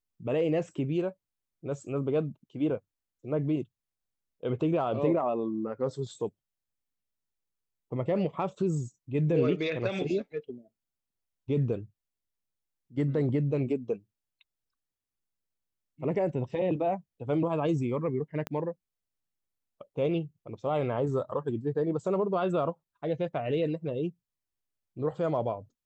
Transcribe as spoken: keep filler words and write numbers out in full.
بلاقي ناس كبيره، ناس ناس بجد كبيره، سنها كبير، بتجري على بتجري اه، على الكراسي الصبح. فمكان محفز جدا هو ليك بيهتموا كنفسيه، بصحتهم يعني. جدا جدا مم. جدا جدا. فلك مم. ان تتخيل بقى، انت فاهم، الواحد عايز يجرب يروح هناك مره تاني. انا بصراحه انا عايز اروح لجدتي تاني، بس انا برضو عايز اروح حاجه فيها فعاليه ان احنا ايه، نروح فيها مع بعض.